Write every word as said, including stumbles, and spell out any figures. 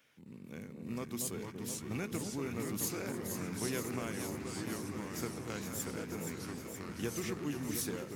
Над усе. Мене турбує над усе, бо я знаю, це питання зсередини. Я дуже боюся